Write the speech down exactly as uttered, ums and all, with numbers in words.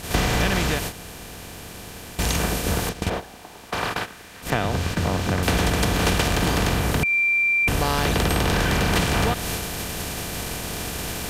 Enemy down. Hell. Oh, never mind. Bye.